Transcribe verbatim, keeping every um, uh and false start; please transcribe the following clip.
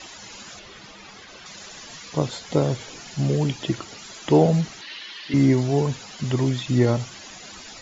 Поставь мультик том и его друзья.